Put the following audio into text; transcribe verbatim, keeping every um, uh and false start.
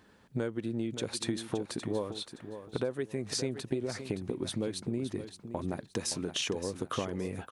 Nobody knew just whose fault it was, but everything seemed to be lacking that was most needed on that desolate shore of the Crimea.